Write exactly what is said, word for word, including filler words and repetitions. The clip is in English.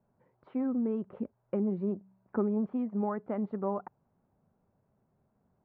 to make energy communities more tangible.